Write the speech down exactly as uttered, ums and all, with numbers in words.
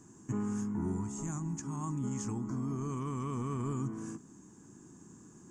我想唱一首歌。